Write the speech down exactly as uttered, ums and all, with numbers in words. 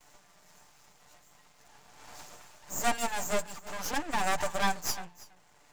Замена задних пружин на Лада Гранта.